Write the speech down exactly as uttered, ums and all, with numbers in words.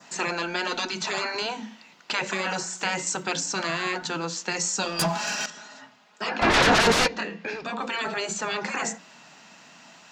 saranno almeno dodici anni che fai lo stesso personaggio, lo stesso... Anche poco prima che venisse a mancare